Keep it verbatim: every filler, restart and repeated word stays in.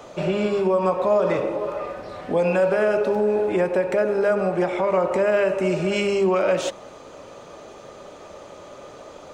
ومقاله، والنبات يتكلم بحركاته وأشكاله